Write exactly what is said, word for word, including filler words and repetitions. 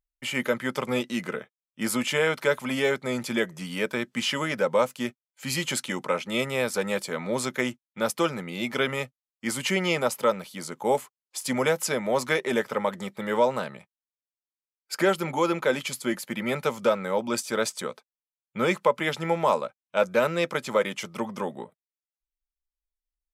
компьютерные игры. Изучают, как влияют на интеллект диеты, пищевые добавки, физические упражнения, занятия музыкой, настольными играми, изучение иностранных языков, стимуляция мозга электромагнитными волнами. С каждым годом количество экспериментов в данной области растет. Но их по-прежнему мало, а данные противоречат друг другу.